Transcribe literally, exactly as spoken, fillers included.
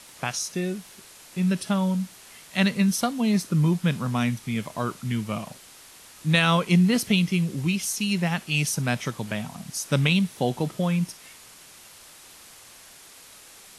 festive in the tone, and in some ways the movement reminds me of Art Nouveau. Now, in this painting, we see that asymmetrical balance. The main focal point